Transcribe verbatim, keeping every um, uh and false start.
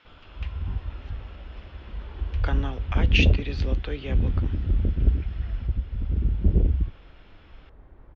Канал А четыре, Золотое яблоко.